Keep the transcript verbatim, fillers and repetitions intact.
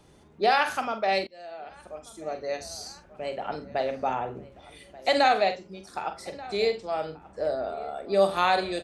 Ja, ga maar bij de grondstewardess, bij, de, bij een balie. En daar werd het niet geaccepteerd, want uh, Johari